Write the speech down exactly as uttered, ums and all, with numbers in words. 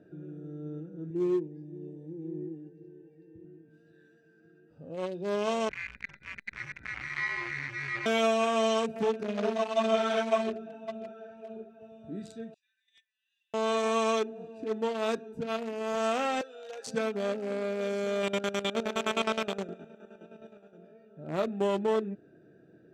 که معطل شود اما من